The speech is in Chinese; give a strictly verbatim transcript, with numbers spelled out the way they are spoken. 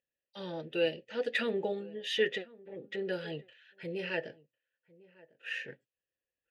嗯，对，他的唱功是真真的很很厉害的，是。